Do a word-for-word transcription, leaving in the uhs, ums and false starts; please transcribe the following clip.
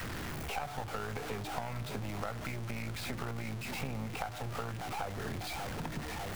Castleford is home to the Rugby League Super League team Castleford Tigers.